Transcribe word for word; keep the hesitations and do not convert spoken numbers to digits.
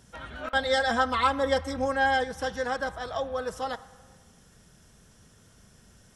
من إلى الأهم عامر يتيم هنا يسجل هدف الأول لصالح